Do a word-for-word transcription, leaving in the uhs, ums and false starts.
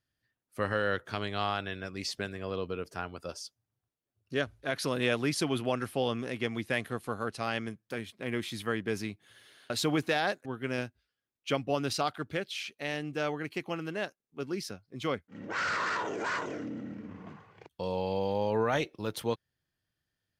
for her coming on and at least spending a little bit of time with us. Yeah, excellent. Yeah, Lisa was wonderful. And again, we thank her for her time. And I, I know she's very busy. Uh, so with that, we're going to jump on the soccer pitch and uh, we're going to kick one in the net with Lisa. Enjoy. All right, let's welcome.